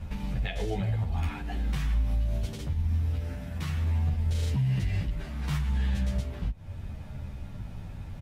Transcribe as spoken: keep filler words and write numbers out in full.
That will make a lot.